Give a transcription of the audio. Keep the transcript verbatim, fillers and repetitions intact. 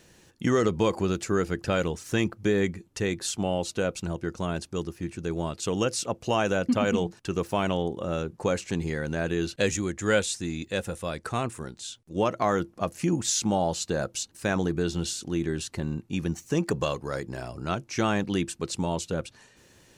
You wrote a book with a terrific title, Think Big, Take Small Steps, and Help Your Clients Build the Future They Want. So let's apply that title to the final uh, question here, and that is, as you address the F F I conference, what are a few small steps family business leaders can even think about right now? Not giant leaps, but small steps